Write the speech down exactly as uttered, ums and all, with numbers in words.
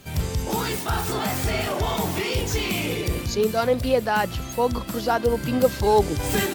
O espaço é seu, ouvinte. Sem dó nem piedade, fogo cruzado no pinga-fogo.